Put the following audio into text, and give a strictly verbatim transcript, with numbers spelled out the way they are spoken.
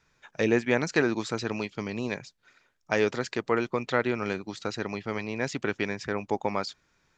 Hay lesbianas que les gusta ser muy femeninas. Hay otras que por el contrario no les gusta ser muy femeninas y prefieren ser un poco más